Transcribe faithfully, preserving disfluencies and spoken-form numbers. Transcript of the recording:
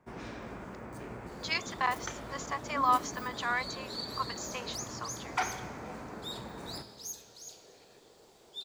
Due to this, the city lost a majority of its stationed soldiers.